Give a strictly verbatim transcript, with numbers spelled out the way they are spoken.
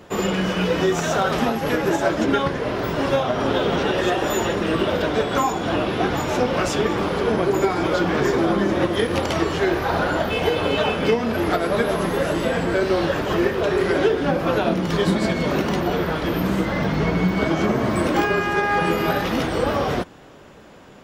Des certificats, des certificats. Le temps sont passés. On a un immobilier et je donne à la tête du pays un homme qui est très susceptible.